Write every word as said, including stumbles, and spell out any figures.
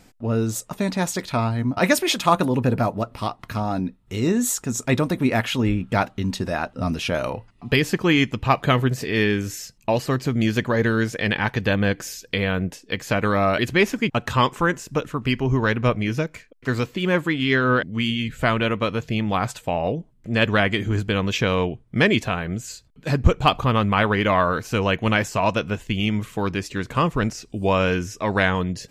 was a fantastic time. I guess we should talk a little bit about what PopCon is, because I don't think we actually got into that on the show. Basically, the Pop Conference is all sorts of music writers and academics and et cetera. It's basically a conference, but for people who write about music. There's a theme every year. We found out about the theme last fall. Ned Raggett, who has been on the show many times, had put PopCon on my radar. So like when I saw that the theme for this year's conference was around